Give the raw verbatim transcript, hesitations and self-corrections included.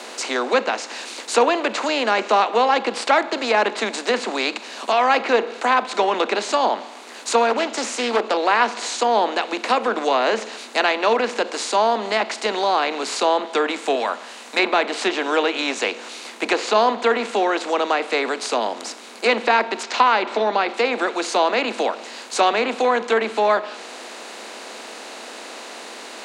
here with us. So in between, I thought, well, I could start the Beatitudes this week, or I could perhaps go and look at a psalm. So I went to see what the last psalm that we covered was, and I noticed that the psalm next in line was Psalm thirty-four. Made my decision really easy, because Psalm thirty-four is one of my favorite psalms. In fact, it's tied for my favorite with Psalm eighty-four. Psalm eighty-four and thirty-four